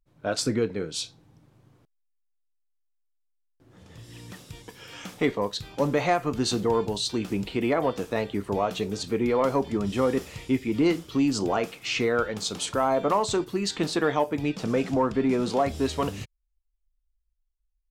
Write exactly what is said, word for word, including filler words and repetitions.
That's the good news. Hey folks, on behalf of this adorable sleeping kitty, I want to thank you for watching this video. I hope you enjoyed it. If you did, please like, share, and subscribe, and also please consider helping me to make more videos like this one.